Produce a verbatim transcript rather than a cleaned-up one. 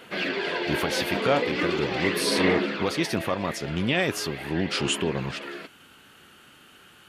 и фальсификаты и так далее. Вот у вас есть информация, меняется в лучшую сторону?